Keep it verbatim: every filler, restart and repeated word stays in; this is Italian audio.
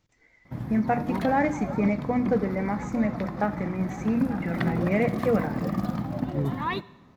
In particolare si tiene conto delle massime portate mensili, giornaliere e orarie.